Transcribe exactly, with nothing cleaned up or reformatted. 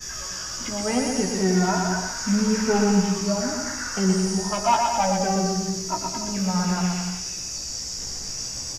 Joanne Pepera, Lee Hong Ji-young, and Muhammad Faisal Abdul Manaf.